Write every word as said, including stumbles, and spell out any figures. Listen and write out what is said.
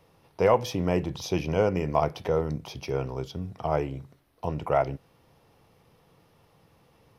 They obviously made a decision early in life to go into journalism, that is undergrad.